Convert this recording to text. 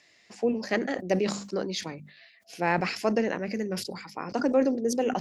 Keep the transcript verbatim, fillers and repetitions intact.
مقفول وخانقة، ده بيخنقني شوية، فبافضّل الأماكن المفتوحة، فأعتقد برضه بالنسبة للأط